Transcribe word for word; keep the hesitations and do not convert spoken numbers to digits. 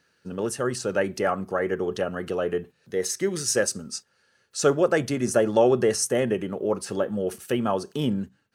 in the military, so they downgraded or downregulated their skills assessments. So what they did is they lowered their standard in order to let more females in